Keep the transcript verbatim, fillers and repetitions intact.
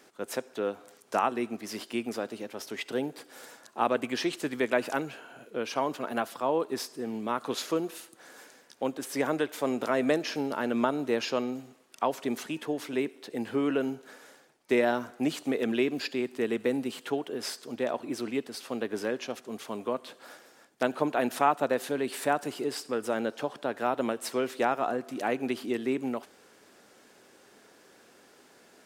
Rezepte darlegen, wie sich gegenseitig etwas durchdringt. Aber die Geschichte, die wir gleich anschauen von einer Frau, ist in Markus fünf und ist, sie handelt von drei Menschen, einem Mann, der schon auf dem Friedhof lebt, in Höhlen, der nicht mehr im Leben steht, der lebendig tot ist und der auch isoliert ist von der Gesellschaft und von Gott. Dann kommt ein Vater, der völlig fertig ist, weil seine Tochter gerade mal zwölf Jahre alt, die eigentlich ihr Leben noch